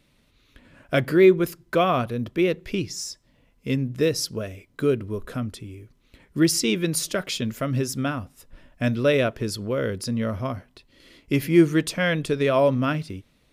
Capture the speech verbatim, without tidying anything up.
Agree with God and be at peace. In this way good will come to you. Receive instruction from his mouth, and lay up his words in your heart. If you've returned to the Almighty,